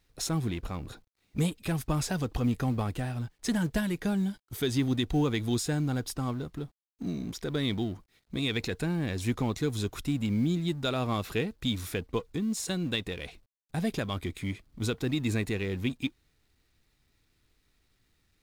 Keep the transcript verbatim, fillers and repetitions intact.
sans vous les prendre. Mais quand vous pensez à votre premier compte bancaire, tu sais, dans le temps à l'école, là, vous faisiez vos dépôts avec vos scènes dans la petite enveloppe. Hum, c'était bien beau. Mais avec le temps, ce vieux compte-là vous a coûté des milliers de dollars en frais, puis vous ne faites pas une scène d'intérêt. Avec la Banque Q, vous obtenez des intérêts élevés et